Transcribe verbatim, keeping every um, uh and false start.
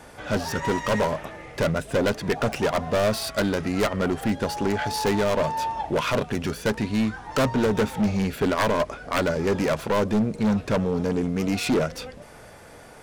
هزة القضاء تمثلت بقتل عباس الذي يعمل في تصليح السيارات وحرق جثته قبل دفنه في العراء على يد أفراد ينتمون للميليشيات.